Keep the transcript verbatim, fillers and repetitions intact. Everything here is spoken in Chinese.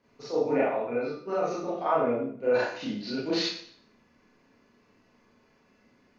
受不了，可能是不知道是东方人的体质不行。